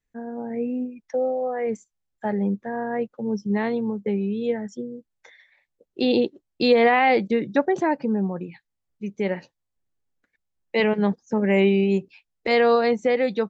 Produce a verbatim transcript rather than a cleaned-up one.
ahí toda desalentada y como sin ánimos de vivir así. Y, y era, yo, yo pensaba que me moría, literal, pero no, sobreviví. Pero en serio, yo